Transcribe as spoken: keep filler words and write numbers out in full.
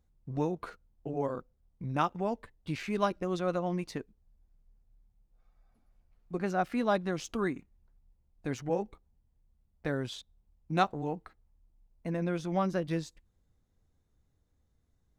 woke or not woke? Do you feel like those are the only two? Because I feel like there's three. There's woke, there's not woke, and then there's the ones that just